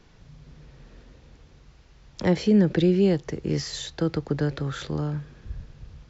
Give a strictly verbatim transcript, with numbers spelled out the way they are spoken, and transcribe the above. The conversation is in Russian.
афина привет из что то куда то ушла